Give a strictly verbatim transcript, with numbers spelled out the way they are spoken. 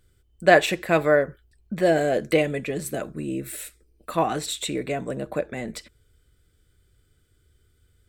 that should cover the damages that we've caused to your gambling equipment.